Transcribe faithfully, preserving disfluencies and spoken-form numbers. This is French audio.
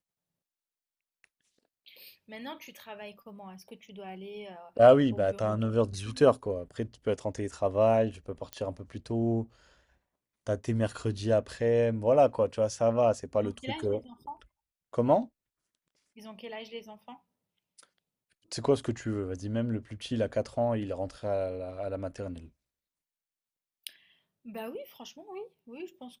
Maintenant, tu travailles comment? Est-ce que tu dois aller euh, Ah oui, au bah t'as un bureau? neuf heures dix-huit heures quoi. Après, tu peux être en télétravail, tu peux partir un peu plus tôt. T'as tes mercredis après, voilà quoi, tu vois, ça va, c'est pas Ils le ont quel truc. âge euh, les enfants? Comment? Ils ont quel âge les enfants? C'est quoi ce que tu veux? Vas-y, même le plus petit, il a quatre ans, il est rentré à la, à la maternelle. Bah oui, franchement, oui. Oui, je pense